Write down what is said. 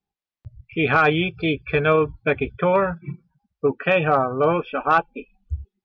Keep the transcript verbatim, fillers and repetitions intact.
Ki haiti kenod begitor, bukeha lo shahati.